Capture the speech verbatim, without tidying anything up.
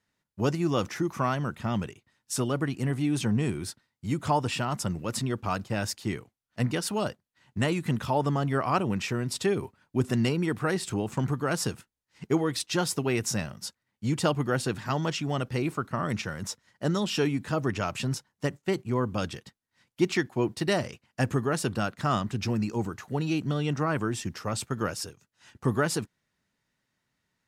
Whether you love true crime or comedy, celebrity interviews or news, you call the shots on what's in your podcast queue. And guess what? Now you can call them on your auto insurance too with the Name Your Price tool from Progressive. It works just the way it sounds. You tell Progressive how much you want to pay for car insurance, and they'll show you coverage options that fit your budget. Get your quote today at Progressive dot com to join the over twenty-eight million drivers who trust Progressive. Progressive.